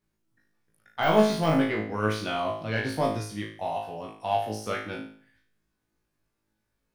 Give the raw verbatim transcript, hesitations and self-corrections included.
I almost just want to make it worse now. Like, I just want this to be awful, an awful segment.